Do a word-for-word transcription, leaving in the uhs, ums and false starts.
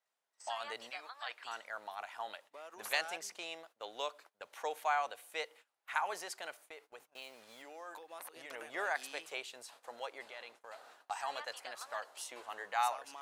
on the new Icon Armada helmet. The venting scheme, the look, the profile, the fit. How is this going to fit within your, you know, your expectations from what you're getting for a, a helmet that's going to start two hundred dollars?